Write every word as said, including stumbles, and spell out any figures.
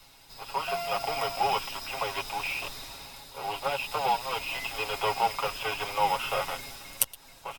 Услышать знакомый голос любимой ведущей. Узнать, что волнует жителей на другом конце земного шара.